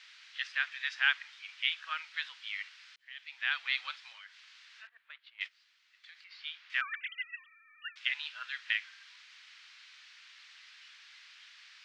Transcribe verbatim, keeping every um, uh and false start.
Just after this happened came Akon Grizzlebeard, tramping that way once more. Not by chance, and took his seat down any other beggar.